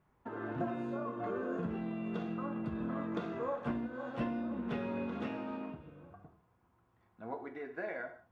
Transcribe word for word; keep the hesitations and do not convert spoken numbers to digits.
Now what we did there